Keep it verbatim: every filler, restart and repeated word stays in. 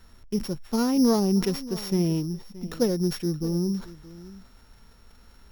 It's a fine rhyme just the same, declared Mister Boom.